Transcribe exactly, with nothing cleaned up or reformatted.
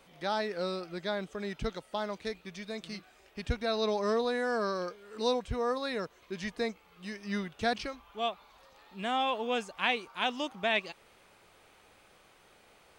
guy, uh, the guy in front of you took a final kick. Did you think he, he took that a little earlier or a little too early, or did you think you, you would catch him? Well, no, it was, I, I look back.